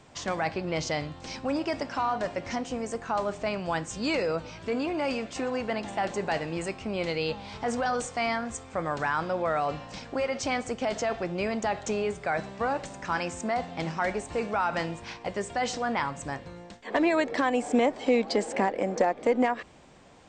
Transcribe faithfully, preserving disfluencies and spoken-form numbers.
recognition. When you get the call that the Country Music Hall of Fame wants you, then you know you've truly been accepted by the music community, as well as fans from around the world. We had a chance to catch up with new inductees Garth Brooks, Connie Smith, and Hargis Pig Robbins at the special announcement. I'm here with Connie Smith, who just got inducted. Now,